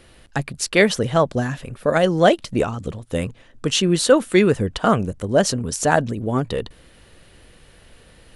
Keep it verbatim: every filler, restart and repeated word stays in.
I could scarcely help laughing, for I liked the odd little thing, but she was so free with her tongue that the lesson was sadly wanted.